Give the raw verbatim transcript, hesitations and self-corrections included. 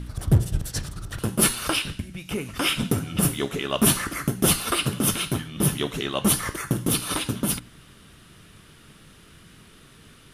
B B K, Yo Caleb, Yo Caleb.